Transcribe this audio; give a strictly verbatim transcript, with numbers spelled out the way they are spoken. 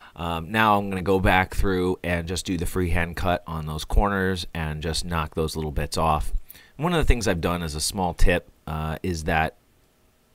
Um, now I'm going to go back through and just do the freehand cut on those corners and just knock those little bits off. One of the things I've done as a small tip uh, is that